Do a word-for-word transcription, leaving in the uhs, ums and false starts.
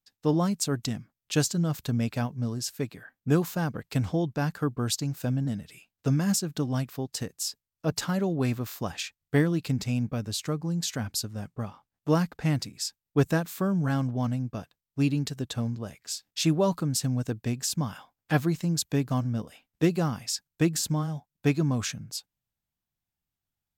The lights are dim, just enough to make out Millie's figure. No fabric can hold back her bursting femininity. The massive, delightful tits, a tidal wave of flesh, barely contained by the struggling straps of that bra. Black panties, with that firm, round, wanting butt, leading to the toned legs. She welcomes him with a big smile. Everything's big on Millie. Big eyes, big smile, big emotions.